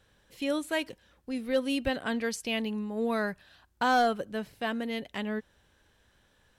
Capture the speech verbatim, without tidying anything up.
Feels like we've really been understanding more of the feminine energy